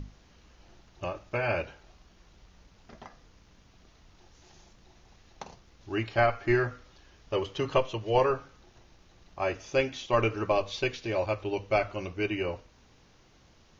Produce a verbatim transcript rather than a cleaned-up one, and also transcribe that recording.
Not bad. Recap here. That was two cups of water. I think started at about sixty. I'll have to look back on the video.